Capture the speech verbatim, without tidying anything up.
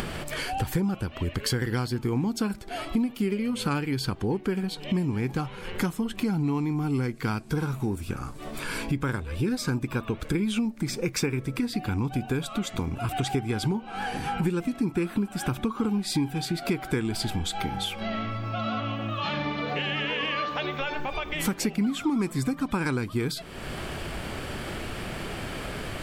Τα θέματα που επεξεργάζεται ο Μότσαρτ είναι κυρίως άριες από όπερες, μενουέτα, καθώς και ανώνυμα λαϊκά τραγούδια. Οι παραλλαγές αντικατοπτρίζουν τις εξαιρετικές ικανότητές του στον αυτοσχεδιασμό, δηλαδή την τέχνη της ταυτόχρονης σύνθεσης και εκτέλεσης μουσικής. Θα ξεκινήσουμε με τις δέκα παραλλαγές